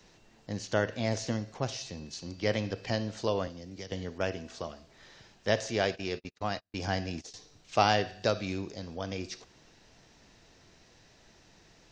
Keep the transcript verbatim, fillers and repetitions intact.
and start answering questions and getting the pen flowing and getting your writing flowing. That's the idea behind these five W and one H